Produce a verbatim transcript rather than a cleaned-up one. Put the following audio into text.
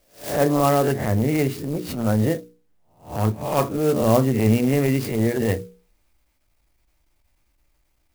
her manada kendini geliştirmek için bence farklı farklı daha önce deneyimleyemediği şeyleri de